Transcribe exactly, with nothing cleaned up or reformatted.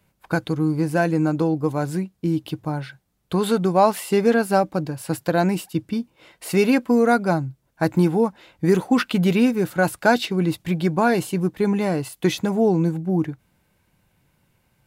в которую увязали надолго вазы и экипажи. То задувал с северо-запада, со стороны степи, свирепый ураган. От него верхушки деревьев раскачивались, пригибаясь и выпрямляясь, точно волны в бурю.